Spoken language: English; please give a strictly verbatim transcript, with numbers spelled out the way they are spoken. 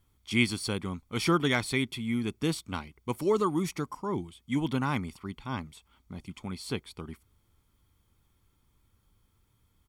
Jesus said to him, "Assuredly I say to you that this night, before the rooster crows, you will deny me three times." Matthew twenty-six thirty-four.